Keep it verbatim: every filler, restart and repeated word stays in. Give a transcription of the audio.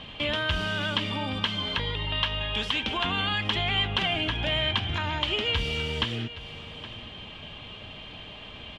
yangu tuzikwote baby.